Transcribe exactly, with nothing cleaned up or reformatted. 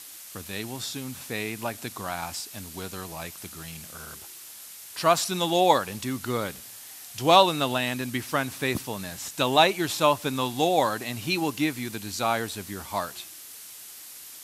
for they will soon fade like the grass and wither like the green herb. Trust in the Lord and do good. Dwell in the land and befriend faithfulness. Delight yourself in the Lord, and he will give you the desires of your heart.